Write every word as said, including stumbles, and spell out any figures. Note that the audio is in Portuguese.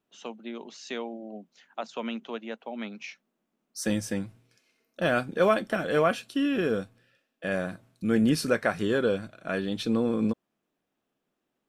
sobre o seu, a sua mentoria atualmente. Sim, sim. É, eu, a- cara, eu acho que é, no início da carreira a gente não,